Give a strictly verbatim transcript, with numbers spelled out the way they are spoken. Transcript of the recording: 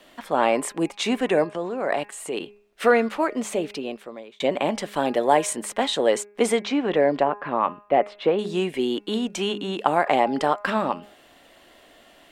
lines with Juvederm Volure X C. For important safety information and to find a licensed specialist, visit Juvederm dot com. That's J U V E D E R M dot com.